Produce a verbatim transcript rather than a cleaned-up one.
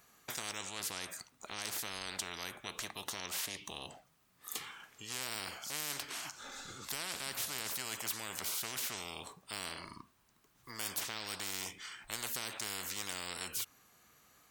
I thought of was like iPhones or like what people called feeple. Yeah, and that actually I feel like is more of a social um, mentality, and the fact of, you know, it's